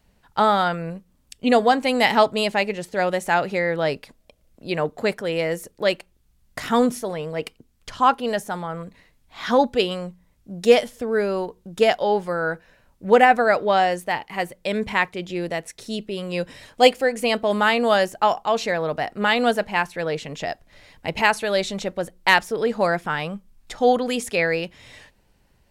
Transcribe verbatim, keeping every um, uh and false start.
Um, you know, one thing that helped me, if I could just throw this out here, like, you know, quickly, is like counseling, like talking to someone, helping get through, get over whatever it was that has impacted you, that's keeping you. Like, for example, mine was, I'll, I'll share a little bit. Mine was a past relationship. My past relationship was absolutely horrifying, totally scary.